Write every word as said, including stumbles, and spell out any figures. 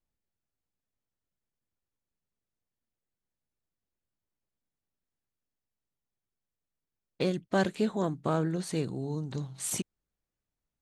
El Parque Juan Pablo segundo. Sí,